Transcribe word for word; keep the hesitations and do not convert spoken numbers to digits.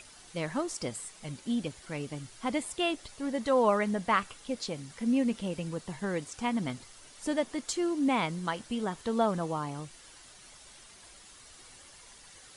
Their hostess and Edith Craven had escaped through the door in the back kitchen, communicating with the herd's tenement, so that the two men might be left alone a while.